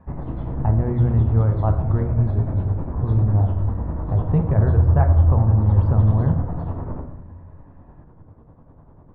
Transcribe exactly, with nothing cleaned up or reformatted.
I know you're going to enjoy lots of great music, including, uh, I think I heard a saxophone in there somewhere.